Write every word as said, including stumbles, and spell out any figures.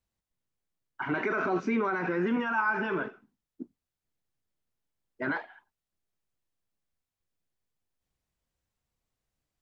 احنا كده خالصين، ولا هتعزمني ولا اعزمك؟ يعني